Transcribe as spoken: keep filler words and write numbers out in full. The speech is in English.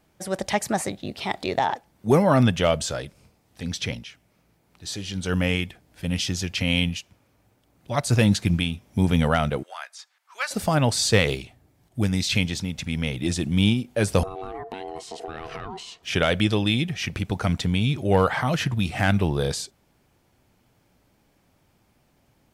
With a text message, you can't do that. When we're on the job site, things change. Decisions are made, finishes are changed. Lots of things can be moving around at once. Who has the final say when these changes need to be made? Is it me as the host? Should I be the lead? Should people come to me? Or how should we handle this